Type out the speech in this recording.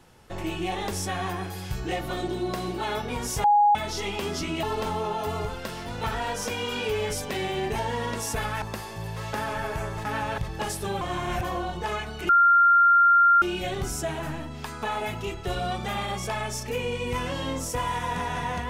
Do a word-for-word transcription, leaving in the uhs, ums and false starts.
Criança, levando uma mensagem de amor, paz e esperança. Pastoral da Criança, para que todas as crianças